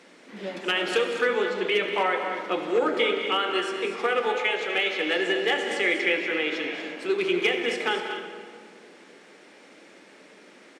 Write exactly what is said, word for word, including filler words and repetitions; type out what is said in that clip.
Yes. And I am so privileged to be a part of working on this incredible transformation that is a necessary transformation so that we can get this country